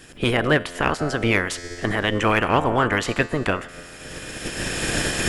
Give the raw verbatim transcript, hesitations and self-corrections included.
He had lived thousands of years, and had enjoyed all the wonders he could think of.